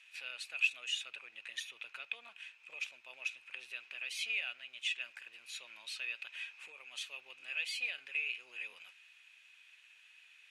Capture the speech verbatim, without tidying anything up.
Старший научный сотрудник Института Катона, в прошлом помощник президента России, а ныне член Координационного совета Форума Свободной России Андрей Илларионов.